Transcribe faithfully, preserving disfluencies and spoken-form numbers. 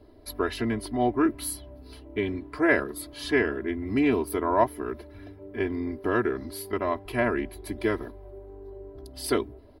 expression in small groups, in prayers shared, in meals that are offered, in burdens that are carried together. So,